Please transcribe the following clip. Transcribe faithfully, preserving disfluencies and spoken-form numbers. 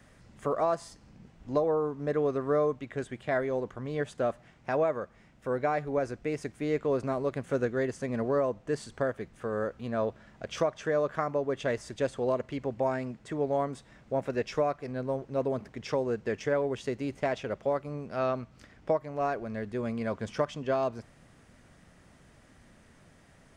For us, lower middle of the road because we carry all the Premier stuff. However, for a guy who has a basic vehicle, is not looking for the greatest thing in the world, this is perfect for, you know, a truck trailer combo, which I suggest to a lot of people, buying two alarms, one for the truck and another one to control the, their trailer, which they detach at a parking um, parking lot when they're doing, you know, construction jobs.